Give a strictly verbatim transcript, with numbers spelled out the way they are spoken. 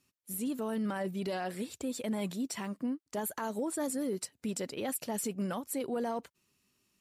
Sie wollen mal wieder richtig Energie tanken? Das Arosa Sylt bietet erstklassigen Nordseeurlaub